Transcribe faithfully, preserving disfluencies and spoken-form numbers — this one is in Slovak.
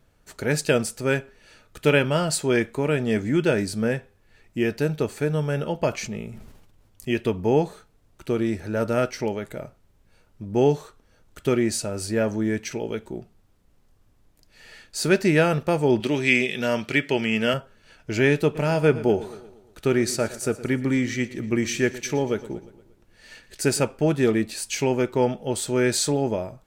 V kresťanstve, ktoré má svoje korene v judaizme, je tento fenomén opačný. Je to Boh, ktorý hľadá človeka. Boh, ktorý sa zjavuje človeku. Svätý Ján Pavol druhý. Nám pripomína, že je to práve Boh, ktorý sa chce priblížiť bližšie k človeku. Chce sa podeliť s človekom o svoje slová,